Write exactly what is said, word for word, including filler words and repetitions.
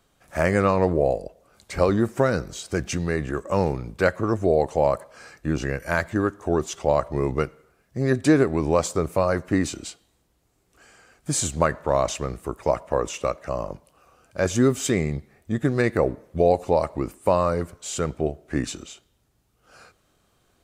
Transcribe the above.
Hang it on a wall. Tell your friends that you made your own decorative wall clock using an accurate quartz clock movement, and you did it with less than five pieces. This is Mike Brossman for clock parts dot com. As you have seen, you can make a wall clock with five simple pieces.